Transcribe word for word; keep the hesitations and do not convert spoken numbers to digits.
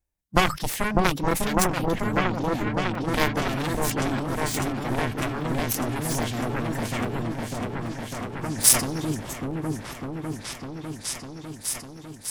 Bakifrån lägger man fram som en kran. Stör inte.